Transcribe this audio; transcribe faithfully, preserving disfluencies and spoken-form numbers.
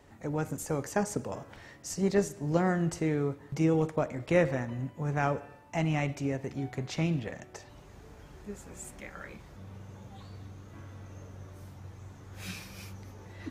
It wasn't so accessible. So you just learn to deal with what you're given without any idea that you could change it. This is scary.